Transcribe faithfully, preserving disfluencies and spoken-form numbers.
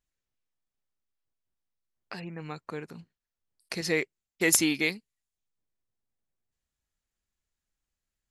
Ay, no me acuerdo. ¿Qué se, qué sigue?